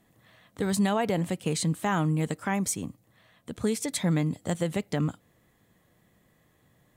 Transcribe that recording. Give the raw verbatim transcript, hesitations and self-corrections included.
There was no identification found near the crime scene. The police determined that the victim